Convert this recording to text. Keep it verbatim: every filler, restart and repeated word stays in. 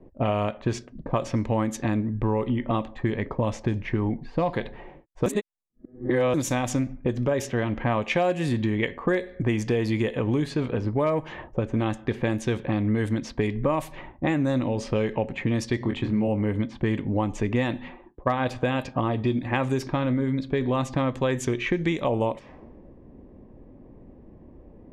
uh, just cut some points and brought you up to a clustered dual socket. So you're an assassin. It's based around power charges. You do get crit. These days you get elusive as well. So it's a nice defensive and movement speed buff. And then also opportunistic, which is more movement speed once again. Prior to that, I didn't have this kind of movement speed last time I played, so it should be a lot